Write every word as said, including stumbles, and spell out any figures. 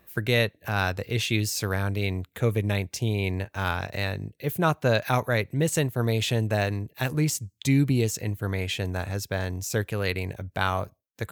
forget uh, the issues surrounding COVID nineteen, uh, and if not the outright misinformation, then at least dubious information that has been circulating about the